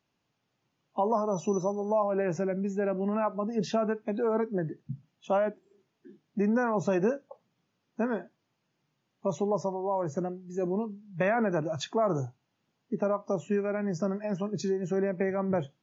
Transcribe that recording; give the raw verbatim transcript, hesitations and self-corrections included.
Allah Resulü sallallahu aleyhi ve sellem bizlere bunu ne yapmadı? İrşad etmedi, öğretmedi. Şayet dinden olsaydı, değil mi? Resulullah sallallahu aleyhi ve sellem bize bunu beyan ederdi, açıklardı. Bir tarafta suyu veren insanın en son içeceğini söyleyen peygamber